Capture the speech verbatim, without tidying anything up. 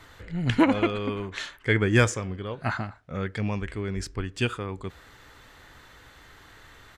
Когда я сам играл, команда КВН из политеха, у которой